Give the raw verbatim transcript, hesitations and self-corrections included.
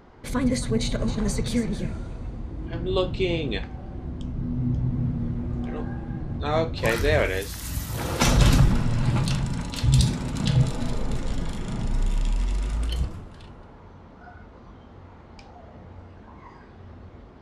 Find the switch to open the security here. I'm looking. I don't... Okay, there it is.